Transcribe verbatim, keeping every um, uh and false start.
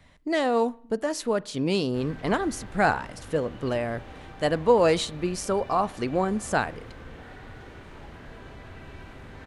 No, but that's what you mean, and I'm surprised, Philip Blair, that a boy should be so awfully one-sided.